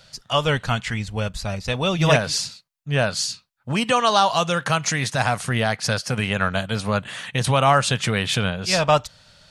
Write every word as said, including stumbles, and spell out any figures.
other countries' websites. And well, you yes, like yes. We don't allow other countries to have free access to the internet. Is what is what our situation is. Yeah, about